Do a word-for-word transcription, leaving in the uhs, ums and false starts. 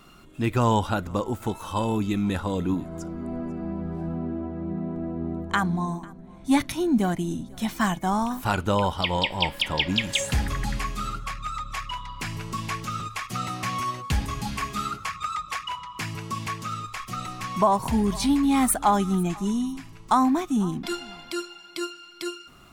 نگاهت به افقهای مه‌آلود. اما یقین داری که فردا فردا هوا آفتابی است. با خورجینی از آیینگی آمدیم